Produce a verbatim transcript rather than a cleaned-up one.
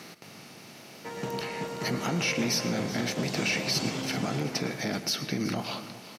Im anschließenden Elfmeterschießen verwandelte er zudem noch